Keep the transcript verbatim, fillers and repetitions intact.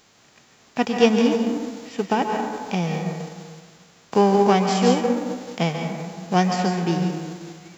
Patidyandi, Supat, and Goh Guan Siew and Wan Soon Bee.